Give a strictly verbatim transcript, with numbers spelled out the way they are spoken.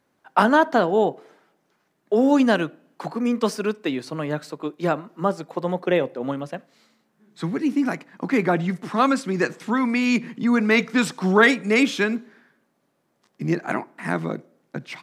あなたを大いなる国民とするっていうその約束、いやまず子供くれよって思いません？ So what do you think? Like, okay, God, you've promised me that through me you would make this great nation, and yet I don't have a, a child.